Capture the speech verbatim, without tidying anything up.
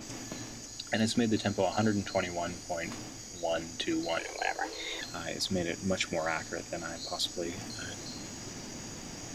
and it's made the tempo one hundred twenty-one point one two one, whatever. Uh, it's made it much more accurate than I possibly uh,